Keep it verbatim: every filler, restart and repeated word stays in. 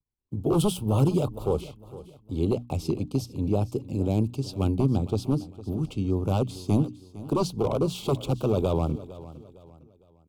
بہٕ واریاہ خۄش ییٚلہِ اسہِ أکِس انڈیا تہٕ انگلینڈ کِس ون ڈے میچس منٛز وُچھ یوراج سنگھ کرس براڈس شےٚ چھکہٕ لگاوان